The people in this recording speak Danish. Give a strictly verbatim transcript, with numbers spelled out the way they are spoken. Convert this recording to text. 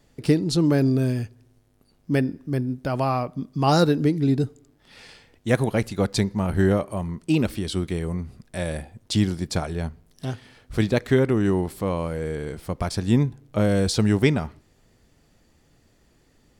erkendelse, men, øh, men, men der var meget af den vinkel i det. Jeg kunne rigtig godt tænke mig at høre om enogfirs-udgaven af Giro d'Italia. Ja. Fordi der kører du jo for, øh, for Battaglin, øh, som jo vinder